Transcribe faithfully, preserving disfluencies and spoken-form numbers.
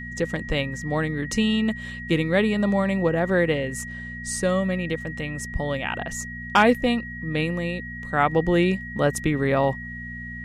different things, morning routine, getting ready in the morning, whatever it is. So many different things pulling at us. I think mainly, probably, let's be real,